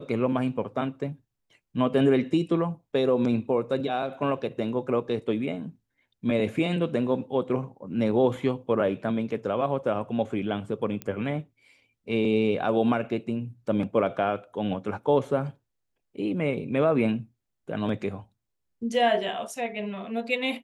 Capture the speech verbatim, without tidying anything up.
que es lo más importante. No tendré el título, pero me importa ya con lo que tengo, creo que estoy bien. Me defiendo, tengo otros negocios por ahí también que trabajo, trabajo como freelancer por internet, eh, hago marketing también por acá con otras cosas y me, me va bien, ya no me quejo. Ya, ya, o sea que no, no tienes